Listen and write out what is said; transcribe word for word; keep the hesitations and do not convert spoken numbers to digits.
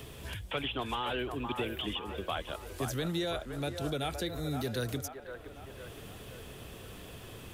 völlig normal, unbedenklich und so weiter. Jetzt, wenn wir mal drüber nachdenken, ja, da gibt's